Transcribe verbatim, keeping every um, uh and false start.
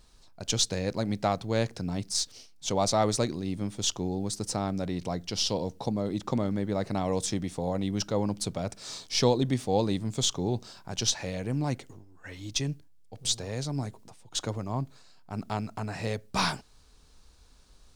I just heard, like, my dad worked the nights, so as I was, like, leaving for school was the time that he'd, like, just sort of come out, he'd come home maybe, like, an hour or two before, and he was going up to bed. Shortly before leaving for school, I just heard him, like, raging upstairs. I'm like, what the fuck's going on? And, and, and I hear, bang!